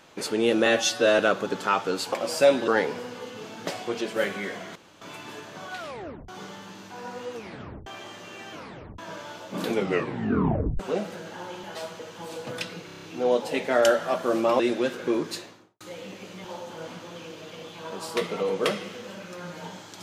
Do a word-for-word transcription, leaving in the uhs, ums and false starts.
So we need to match that up with the top of this assembly ring, which is right here. In the middle. And then we'll take our upper mount with boot and slip it over.